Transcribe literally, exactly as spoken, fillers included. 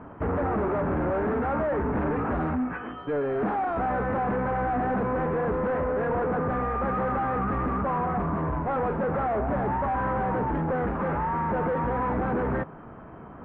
City.